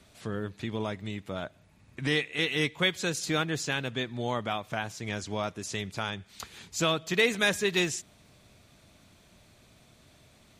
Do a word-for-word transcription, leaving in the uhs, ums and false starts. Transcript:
for people like me, but it, it equips us to understand a bit more about fasting as well at the same time. So today's message is